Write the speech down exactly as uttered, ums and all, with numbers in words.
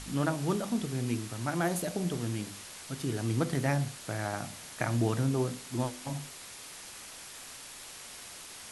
nó đang vốn đã không thuộc về mình và mãi mãi sẽ không thuộc về mình. Nó chỉ là mình mất thời gian và càng buồn hơn thôi, đúng không?